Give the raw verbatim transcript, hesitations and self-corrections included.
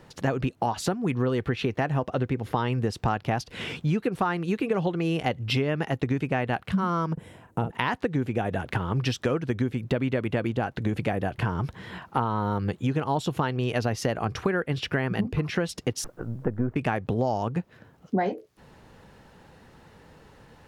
So that would be awesome. We'd really appreciate that. Help other people find this podcast. You can find, you can get a hold of me at jim at the goofy guy dot com, uh, at the goofy guy dot com. Just go to the goofy, w w w dot the goofy guy dot com. Um, you can also find me, as I said, on Twitter, Instagram, and Pinterest. It's the Goofy Guy blog. Right.